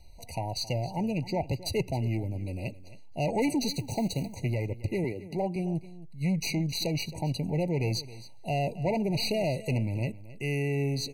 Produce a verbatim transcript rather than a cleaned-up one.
podcaster, I'm going to drop a tip on you in a minute, uh, or even just a content creator, period, blogging, YouTube, social content, whatever it is. Uh, what I'm going to share in a minute is